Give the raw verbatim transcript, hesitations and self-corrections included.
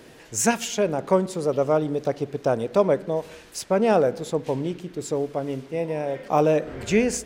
Zawsze na końcu zadawali mi takie pytanie: Tomek, no wspaniale, tu są pomniki, tu są upamiętnienia, ale gdzie jest